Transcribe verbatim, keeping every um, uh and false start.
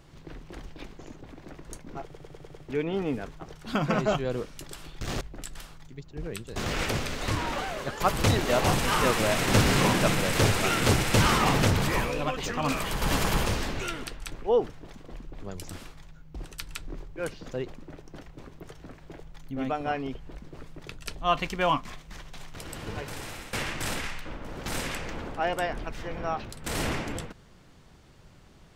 よにんになった。練習やる。君一人ぐらいいいんじゃない？いや、勝ってんでやばいんだよ、これ。見たこれ。やばって、たまんない。おう！お前もさ。よし、ふたり。にばん側に。あ、敵ベワン。はい。あ、やばい、発電が。